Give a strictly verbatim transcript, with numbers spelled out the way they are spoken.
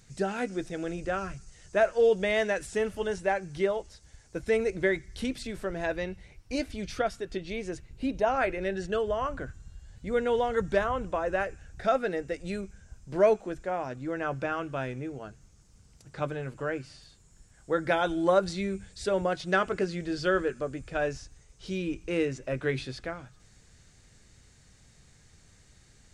died with him when he died. That old man, that sinfulness, that guilt, the thing that very keeps you from heaven, if you trust it to Jesus, he died and it is no longer. You are no longer bound by that covenant that you broke with God. You are now bound by a new one, a covenant of grace, where God loves you so much, not because you deserve it, but because he is a gracious God.